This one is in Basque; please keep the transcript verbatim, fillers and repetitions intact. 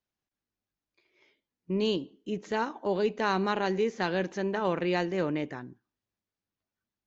Ni hitza hogeita hamar aldiz agertzen da orrialde honetan.